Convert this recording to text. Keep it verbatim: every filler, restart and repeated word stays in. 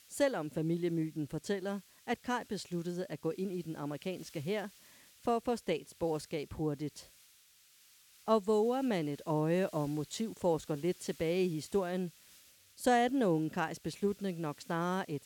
Selvom familiemyten fortæller, at Kai besluttede at gå ind i den amerikanske hær for at få statsborgerskab hurtigt. Og våger man et øje og motivforsker lidt tilbage i historien, så er den unge Kais beslutning nok snarere et